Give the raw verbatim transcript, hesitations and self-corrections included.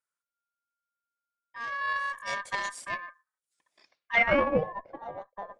Enteresan.